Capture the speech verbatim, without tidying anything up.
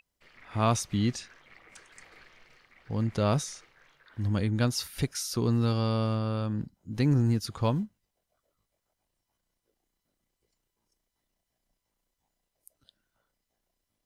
H-Speed. Und das. Nochmal eben ganz fix zu unserem Dingen hier zu kommen.